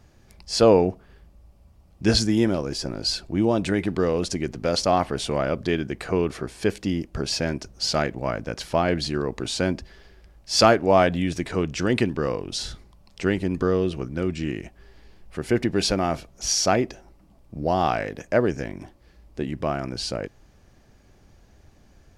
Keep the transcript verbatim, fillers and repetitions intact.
So this is the email they sent us. We want Drinking Bros to get the best offer, so I updated the code for fifty percent site-wide. That's fifty percent site-wide. Use the code Drinking Bros, Drinking Bros with no G, for fifty percent off site-wide, everything that you buy on this site.